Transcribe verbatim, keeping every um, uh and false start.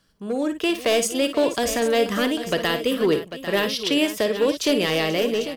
मूर के फैसले को असंवैधानिक बताते हुए राष्ट्रीय सर्वोच्च न्यायालय ने